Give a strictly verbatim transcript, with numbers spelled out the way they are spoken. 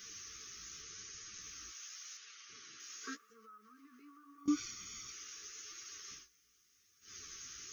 Это вам мой любимый муж.